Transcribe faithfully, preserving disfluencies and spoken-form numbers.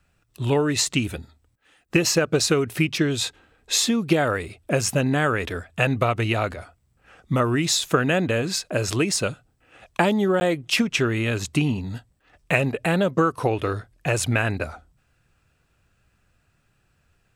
Laurie Stephen. This episode features Sue Gary as the narrator and Baba Yaga, Maurice Fernandez as Lisa, Anurag Chuchuri as Dean, and Anna Burkholder as Manda.